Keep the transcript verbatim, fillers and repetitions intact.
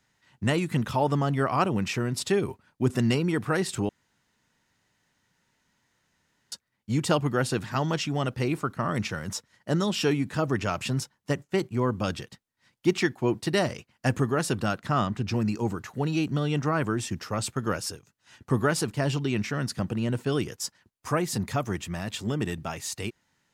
Now you can call them on your auto insurance too with the Name Your Price tool. You tell Progressive how much you want to pay for car insurance, and they'll show you coverage options that fit your budget. Get your quote today at Progressive dot com to join the over twenty-eight million drivers who trust Progressive. Progressive Casualty Insurance Company and Affiliates. Price and coverage match limited by state.